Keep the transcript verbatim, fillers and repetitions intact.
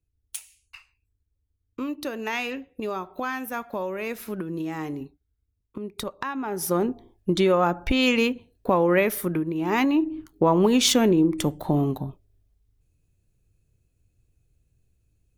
Mto Nile ni wa kwanza kwa urefu duniani. Mto Amazon ndio wa pili kwa urefu duniani, wa mwisho ni mto Kongo.